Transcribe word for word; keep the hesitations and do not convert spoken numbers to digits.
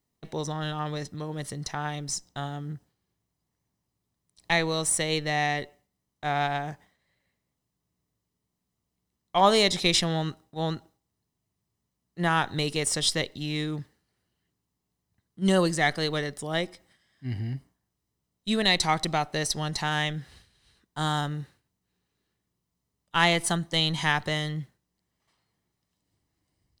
examples on and on with moments and times. Um, I will say that uh, all the education will will not make it such that you know exactly what it's like. Mm-hmm. You and I talked about this one time. Um, I had something happen